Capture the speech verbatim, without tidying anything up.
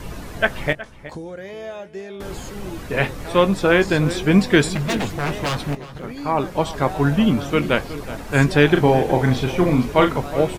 Jeg kan, jeg kan. Korea del Sud. Ja, sådan sagde den svenske civilforsvarsminister Carl Oskar Bolin søndag, da han talte på organisationen Folk og Forsvar.